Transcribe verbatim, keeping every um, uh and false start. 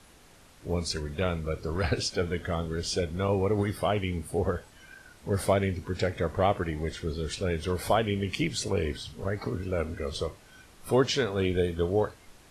once they were done, but the rest of the Congress said, no, what are we fighting for? We're fighting to protect our property, which was our slaves. We're fighting to keep slaves. Why could we let them go? So fortunately, they, the war